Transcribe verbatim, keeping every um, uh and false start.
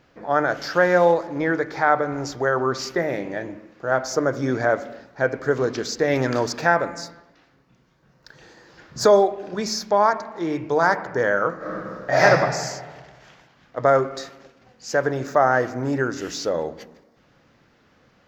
on a trail near the cabins where we're staying, and perhaps some of you have had the privilege of staying in those cabins. So we spot a black bear ahead of us, about seventy-five meters or so.